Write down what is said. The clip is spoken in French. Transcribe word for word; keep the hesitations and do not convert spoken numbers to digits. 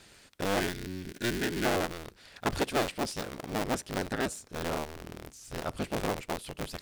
Euh, et même là, après, tu vois, je pense, moi, moi ce qui m'intéresse, alors, c'est, après, je pense, alors, je pense surtout, c'est